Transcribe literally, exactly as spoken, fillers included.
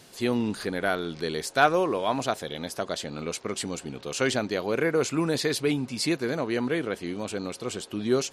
general del Estado. Lo vamos a hacer en esta ocasión, en los próximos minutos. Soy Santiago Herrero, es lunes, es veintisiete de noviembre y recibimos en nuestros estudios